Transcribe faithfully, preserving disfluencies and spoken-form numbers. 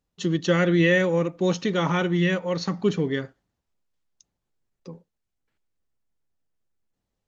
उच्च विचार भी है और पौष्टिक आहार भी है और सब कुछ हो गया। तो